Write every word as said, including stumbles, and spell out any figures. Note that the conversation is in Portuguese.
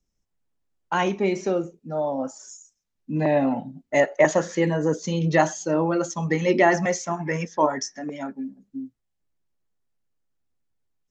Aí pensou, nossa, não. É- essas cenas assim de ação, elas são bem legais, mas são bem fortes também algumas.